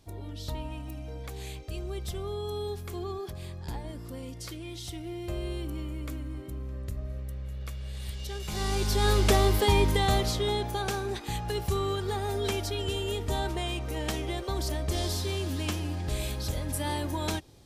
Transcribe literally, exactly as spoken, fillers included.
呼吸，因为祝福爱会继续。张开将单飞的翅膀，背负了历经阴影和每个人梦想的心灵。现在我